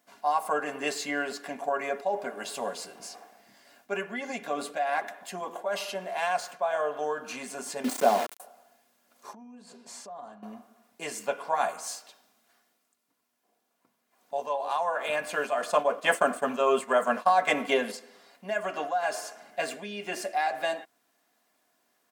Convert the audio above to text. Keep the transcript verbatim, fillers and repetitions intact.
offered in this year's Concordia Pulpit Resources. But it really goes back to a question asked by our Lord Jesus himself. Whose son is the Christ? Although our answers are somewhat different from those Reverend Hagen gives, nevertheless, as we this Advent